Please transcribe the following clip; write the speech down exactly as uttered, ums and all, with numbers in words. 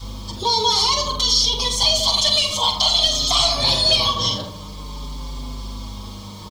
Mama, I don't think she can say something to me for a minute.